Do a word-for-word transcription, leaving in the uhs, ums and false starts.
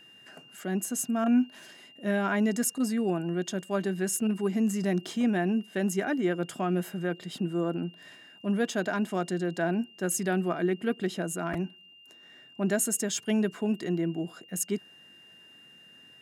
Francis Mann, äh, eine Diskussion. Richard wollte wissen, wohin sie denn kämen, wenn sie alle ihre Träume verwirklichen würden. Und Richard antwortete dann, dass sie dann wohl alle glücklicher seien. Und das ist der springende Punkt in dem Buch. Es geht